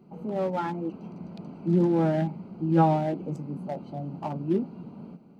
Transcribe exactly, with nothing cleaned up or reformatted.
I feel like your yard is a reflection of you.